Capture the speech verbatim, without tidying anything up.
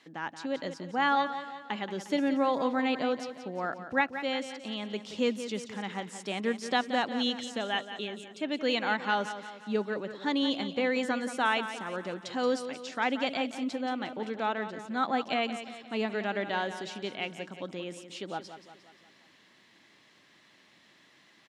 that to it as well. I had those cinnamon roll overnight oats for breakfast, and the kids just kind of had standard stuff that week, so that is typically in our house yogurt with honey and berries on the side, sourdough toast. I try to get eggs into them. My older daughter does not like eggs. My younger daughter does, so she did eggs a couple days. She loves